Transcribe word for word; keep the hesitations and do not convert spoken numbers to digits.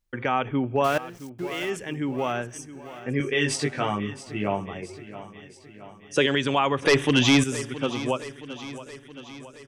Lord God, who was, who is, and who was, and who is to come, the Almighty. Second reason why we're faithful to Jesus is because of what